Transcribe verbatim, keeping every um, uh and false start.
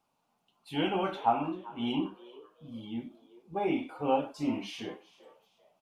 觉罗长麟乙未科进士。